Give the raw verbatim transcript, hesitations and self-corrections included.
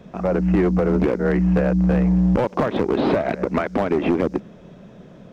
About a few, but it was a very sad thing. Well, of course it was sad, but my point is you had the